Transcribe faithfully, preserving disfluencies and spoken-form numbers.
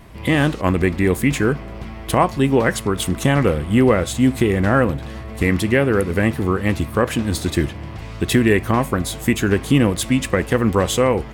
And on the Big Deal feature, top legal experts from Canada, U S, U K, and Ireland came together at the Vancouver Anti-Corruption Institute. The two-day conference featured a keynote speech by Kevin Brosseau,